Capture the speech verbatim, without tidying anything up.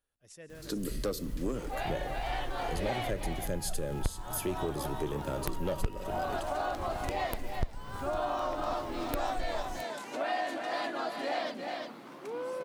It doesn't work. No. As a matter of fact, in defence terms, three quarters of a billion pounds is not a lot of money.